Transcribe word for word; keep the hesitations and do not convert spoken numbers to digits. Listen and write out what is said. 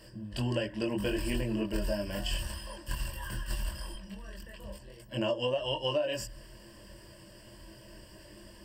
do like a little bit of healing, a little bit of damage. And all that, all, all that is